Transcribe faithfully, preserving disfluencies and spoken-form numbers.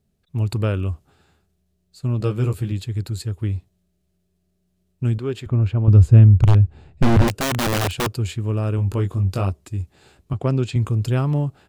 Molto bello. Sono davvero felice che tu sia qui. Noi due ci conosciamo da sempre e in realtà abbiamo lasciato scivolare un po' i contatti, ma quando ci incontriamo